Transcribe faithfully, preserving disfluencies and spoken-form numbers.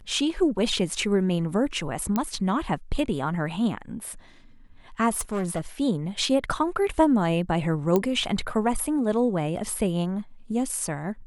She who wishes to remain virtuous must not have pity on her hands. As for Zéphine, she had conquered Fameuil by her roguish and caressing little way of saying, "Yes, sir,"